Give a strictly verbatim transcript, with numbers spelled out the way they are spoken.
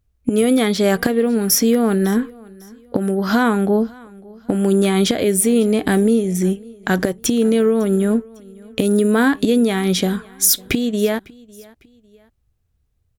niyo nyanja ya kabiri omu nsi yoona omu buhango omu nyanja eziine amaizi agatiine roonyo enyuma y'enyanja Superior.